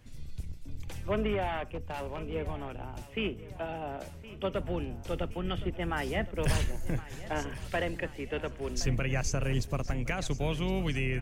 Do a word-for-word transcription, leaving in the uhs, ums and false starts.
Bon dia, què tal? Bon dia, bona hora. Sí, uh, tot a punt. Tot a punt no s'hi té mai, eh? Però vaja, uh, esperem que sí, tot a punt. Sempre hi ha serrells per tancar, suposo. Vull dir,